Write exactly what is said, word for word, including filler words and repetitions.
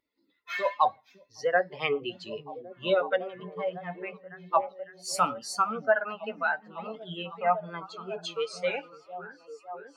तो अब जरा ध्यान दीजिए, ये अपन ने लिखा है यहाँ पे अब सम सम करने के बाद में ये क्या होना चाहिए, छह से